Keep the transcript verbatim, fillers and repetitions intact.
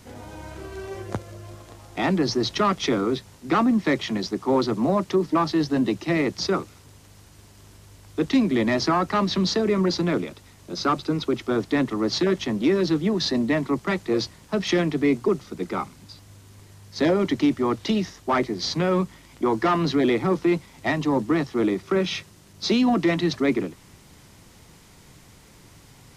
And as this chart shows, gum infection is the cause of more tooth losses than decay itself. The tingling S R comes from sodium ricinoleate, a substance which both dental research and years of use in dental practice have shown to be good for the gums. So, to keep your teeth white as snow, your gums really healthy, and your breath really fresh, see your dentist regularly.